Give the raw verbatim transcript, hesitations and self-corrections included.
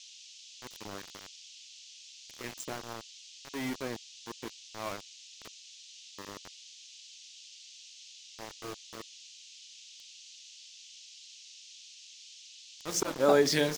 Inside out. What do you think? How What's up, Billy?